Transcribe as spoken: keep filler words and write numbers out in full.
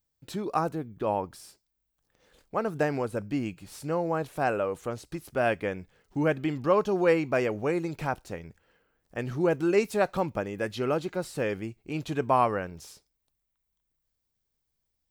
two other dogs. One of them was a big, snow-white fellow from Spitzbergen who had been brought away by a whaling captain, and who had later accompanied a geological survey into the Barents.